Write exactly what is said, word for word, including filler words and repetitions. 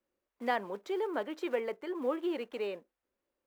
நான் முற்றிலும் மகிழ்ச்சி வெள்ளத்தில் மூழ்கி இருக்கிறேன்.